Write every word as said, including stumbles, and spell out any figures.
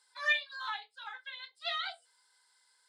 Green lights are fantastic!